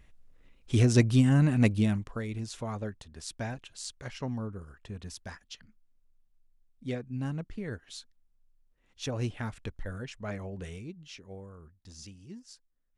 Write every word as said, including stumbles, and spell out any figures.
He has again and again prayed his father to dispatch a special murderer to dispatch him. Yet none appears. Shall he have to perish by old age or disease?